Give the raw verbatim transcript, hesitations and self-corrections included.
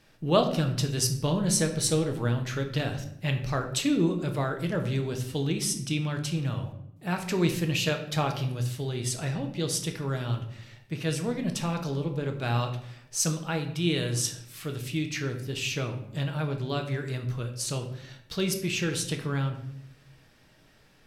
Welcome to this bonus episode of Round Trip Death and part two of our interview with Felice DiMartino. After we finish up talking with Felice, I hope you'll stick around because we're going to talk a little bit about some ideas for the future of this show, and I would love your input. So please be sure to stick around.